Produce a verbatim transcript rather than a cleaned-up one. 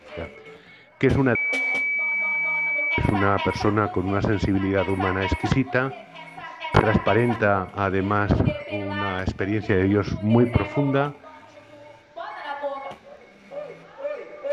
que es una, es una persona con una sensibilidad humana exquisita, transparenta además una experiencia de Dios muy profunda.